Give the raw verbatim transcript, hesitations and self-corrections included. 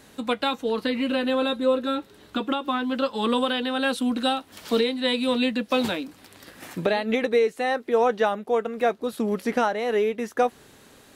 दुपट्टा four sided रहने वाला है प्योर का, कपड़ा पाँच मीटर ऑल ओवर रहने वाला है सूट का, और रेंज रहेगी only triple nine. Branded base है, प्योर जाम कॉटन के आपको सूट सिखा रहे हैं। रेट इसका